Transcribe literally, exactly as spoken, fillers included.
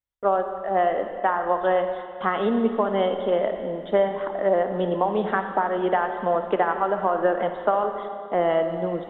راز در واقع تعیین میکنه که چه مینیمومی هست برای دستمزد که در حال حاضر امسال نوزده